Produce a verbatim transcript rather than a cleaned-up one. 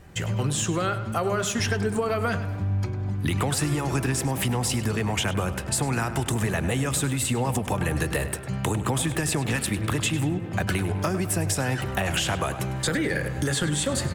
On me dit souvent avoir su, je serais de le voir avant. Les conseillers en redressement financier de Raymond Chabot sont là pour trouver la meilleure solution à vos problèmes de dette. Pour une consultation gratuite près de chez vous, appelez au un huit cinq cinq R Chabot. Vous savez, euh, la solution, c'est